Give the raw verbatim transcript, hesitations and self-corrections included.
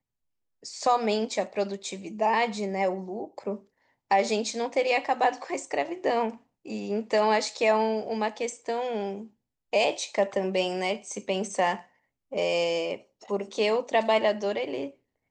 somente a produtividade, né, o lucro, a gente não teria acabado com a escravidão. E então acho que é um- uma questão ética também, né, de se pensar, é, porque o trabalhador ele